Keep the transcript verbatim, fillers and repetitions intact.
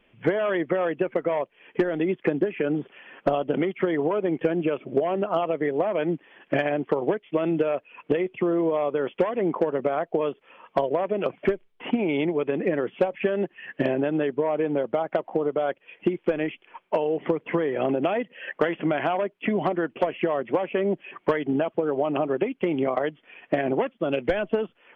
very, very difficult here in these conditions. Uh, Dimitri Worthington just one out of eleven, and for Richland, uh, they threw uh, their starting quarterback was eleven of fifteen with an interception, and then they brought in their backup quarterback. He finished zero for three. On the night, Grayson Mahalik, two hundred plus yards rushing, Braden Nepler, one hundred eighteen yards, and Richland advances